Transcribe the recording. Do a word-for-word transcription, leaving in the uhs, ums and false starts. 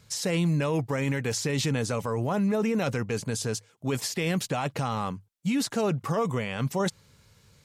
Same no-brainer decision as over one million other businesses with Stamps dot com. Use code PROGRAM for